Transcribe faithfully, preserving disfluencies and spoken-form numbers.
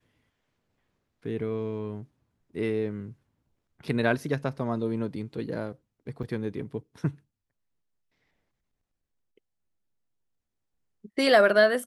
Pero em, en general, si ya estás tomando vino tinto, ya es cuestión de tiempo. Sí, la verdad es